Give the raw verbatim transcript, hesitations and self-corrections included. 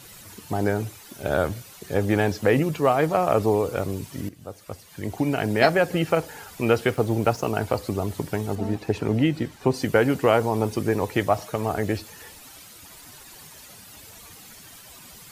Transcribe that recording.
meine, äh, wir nennen es Value Driver, also ähm, die, was, was für den Kunden einen Mehrwert liefert und dass wir versuchen, das dann einfach zusammenzubringen. Also die Technologie die, plus die Value Driver und dann zu sehen, okay, was können wir eigentlich